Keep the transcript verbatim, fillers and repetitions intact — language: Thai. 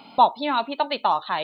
บอกพี่มาว่าพี่ต้องติดต่อใคร